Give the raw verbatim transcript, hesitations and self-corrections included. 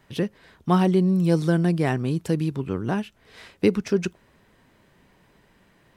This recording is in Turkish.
mahallenin yalılarına gelmeyi tabii bulurlar ve bu çocuk